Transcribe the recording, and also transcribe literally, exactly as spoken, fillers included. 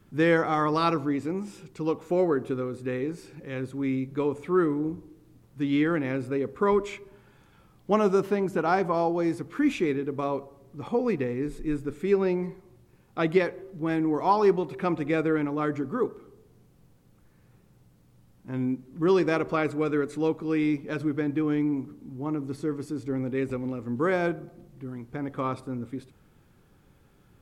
There are a lot of reasons to look forward to those days as we go through the year and as they approach. One of the things that I've always appreciated about the holy days is the feeling I get when we're all able to come together in a larger group. And really that applies whether it's locally, as we've been doing one of the services during the days of unleavened bread, during Pentecost and the Feast.